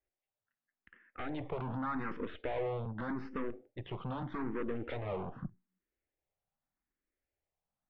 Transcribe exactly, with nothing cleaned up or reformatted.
ani porównania z ospałą, gęstą i cuchnącą wodą kanałów.